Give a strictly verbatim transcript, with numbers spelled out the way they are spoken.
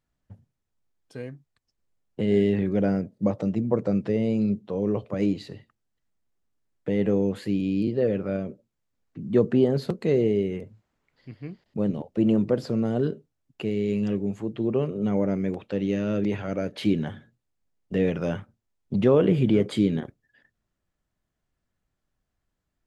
Sí, Es gran- bastante importante en todos los países. Pero sí, de verdad, yo pienso que, ujú, bueno, opinión personal, que en algún futuro, ahora me gustaría viajar a China, de verdad. Yo elegiría ya. China.